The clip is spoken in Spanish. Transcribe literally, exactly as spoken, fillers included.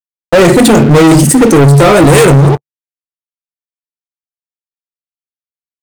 Oye, escucha, me dijiste que te gustaba leer, ¿no?